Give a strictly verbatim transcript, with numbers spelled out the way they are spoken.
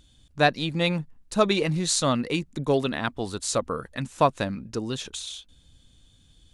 That evening, Tubby and his son ate the golden apples at supper and thought them delicious.